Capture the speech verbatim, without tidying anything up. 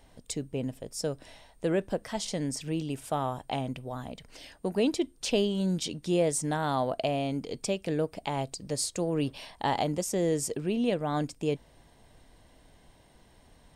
to benefit. So the repercussions really far and wide. We're going to change gears now and take a look at the story, uh, and this is really around the